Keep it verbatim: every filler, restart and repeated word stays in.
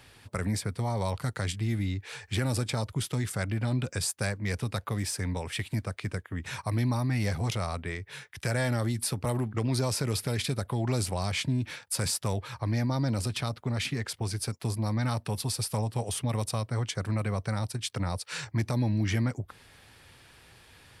První světová válka, každý ví, že na začátku stojí Ferdinand Este, je to takový symbol, všichni taky takový. A my máme jeho řády, které navíc opravdu do muzea se dostali ještě takovouhle zvláštní cestou a my je máme na začátku naší expozice, to znamená to, co se stalo toho dvacátého osmého června devatenáct set čtrnáct. My tam můžeme ukázat